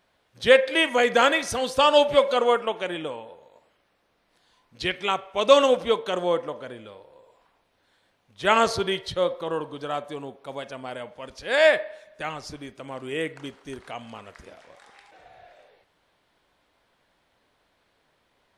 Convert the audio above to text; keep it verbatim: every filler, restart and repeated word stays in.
જેટલી વૈધાનિક સંસ્થાનો ઉપયોગ કરવો એટલો કરી લો, જેટલા પદોનો ઉપયોગ કરવો એટલો કરી લો. જ્યાં સુધી છ કરોડ ગુજરાતીઓનું કવચ અમારા ઉપર છે ત્યાં સુધી તમારું એક બી તીર કામમાં નથી આવતું.